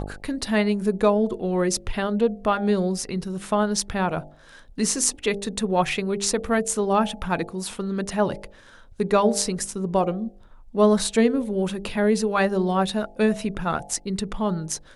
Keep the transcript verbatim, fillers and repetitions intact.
rock containing the gold ore is pounded by mills into the finest powder. This is subjected to washing, which separates the lighter particles from the metallic. The gold sinks to the bottom, while a stream of water carries away the lighter, earthy parts into ponds.